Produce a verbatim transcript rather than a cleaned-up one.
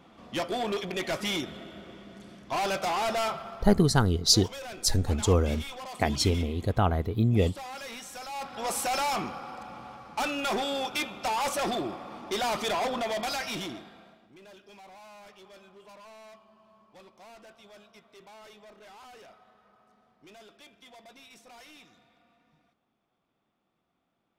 态度上也是诚恳做人，感谢每一个到来的因缘。